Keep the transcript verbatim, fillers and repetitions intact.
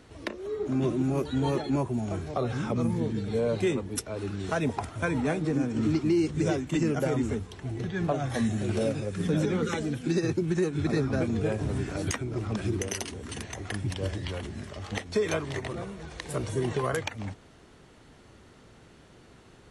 moo moo moo moo ko moomal. alhamdulilah rabbil alamin. Xadim Xadim yaa ngi jënd li li li li affaire yi feeñ. alhamdulilah rabbil biteel biteel daal. alhamdulilah alhamdulilah. tey laa dugg sant Serigne Touba rek.